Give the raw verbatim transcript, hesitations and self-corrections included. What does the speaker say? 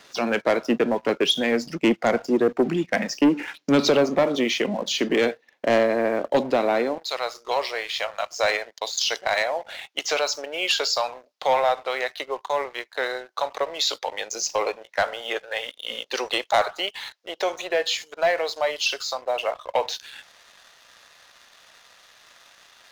Z strony Partii Demokratycznej, a z drugiej Partii Republikańskiej, no coraz bardziej się od siebie e, oddalają, coraz gorzej się nawzajem postrzegają i coraz mniejsze są pola do jakiegokolwiek kompromisu pomiędzy zwolennikami jednej i drugiej partii i to widać w najrozmaitszych sondażach od